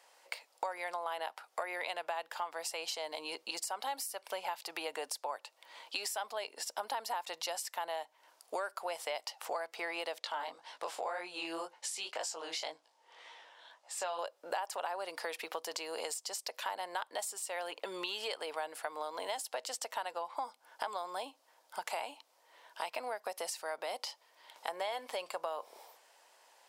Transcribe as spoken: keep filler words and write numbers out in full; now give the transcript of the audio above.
or you're in a lineup, or you're in a bad conversation, and you, you sometimes simply have to be a good sport. You simply, sometimes have to just kind of work with it for a period of time before you seek a solution. So that's what I would encourage people to do, is just to kind of not necessarily immediately run from loneliness, but just to kind of go, huh, I'm lonely. Okay, I can work with this for a bit. And then think about,